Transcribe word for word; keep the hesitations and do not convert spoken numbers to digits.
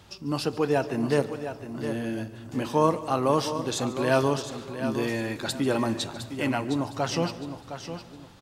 No se puede atender eh, mejor a los desempleados de Castilla-La Mancha. En algunos casos